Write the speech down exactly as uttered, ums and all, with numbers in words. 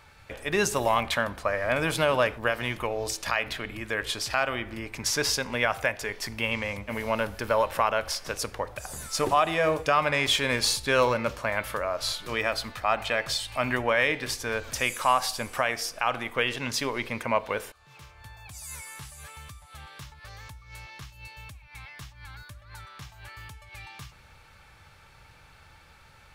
It is the long-term play. I know there's no like revenue goals tied to it either. It's just how do we be consistently authentic to gaming, and we want to develop products that support that. So audio domination is still in the plan for us. We have some projects underway just to take cost and price out of the equation and see what we can come up with.